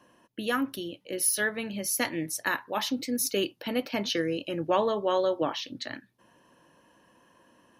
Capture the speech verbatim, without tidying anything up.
Bianchi is serving his sentence at Washington State Penitentiary in Walla Walla, Washington.